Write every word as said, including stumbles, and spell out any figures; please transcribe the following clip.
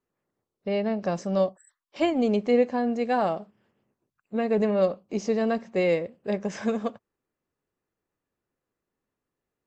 で、なんかその、変に似てる感じが、なんかでも一緒じゃなくて、なんかその、